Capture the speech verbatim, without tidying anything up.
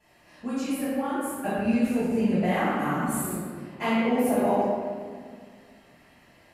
which is at once a beautiful thing about us and also